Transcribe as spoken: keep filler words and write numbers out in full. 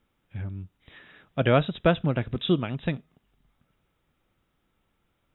Øhm, og det er også et spørgsmål, der kan betyde mange ting.